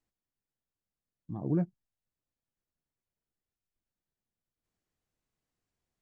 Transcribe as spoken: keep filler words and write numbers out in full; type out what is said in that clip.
معقوله.